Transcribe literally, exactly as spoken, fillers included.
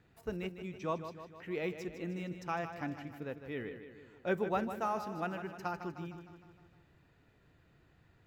the net new jobs created in the entire country for that period. Over one thousand one hundred title deeds